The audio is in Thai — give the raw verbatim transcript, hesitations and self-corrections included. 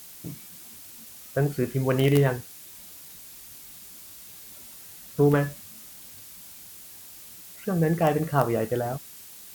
หนังสือพิมพ์วันนี้หรือยังรู้ไหมช่วงนั้นกลายเป็นข่าวใหญ่ไปแล้ว